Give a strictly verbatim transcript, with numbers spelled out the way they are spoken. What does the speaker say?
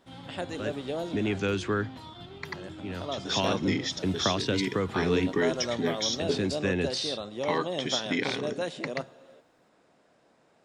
but many of those were, you know, caught and processed appropriately. And since then, it's park to City Island.